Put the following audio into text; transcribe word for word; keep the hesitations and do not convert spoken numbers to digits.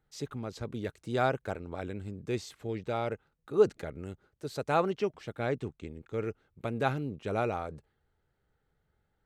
سِکھ مذہب یختیار کرن والٮ۪ن ہٕنٛدۍ دٔسۍ فوجدار قٲد کرنہٕ تہٕ ستاونٕچو شکایتو کِنۍ کٔر بنداہن جلال آد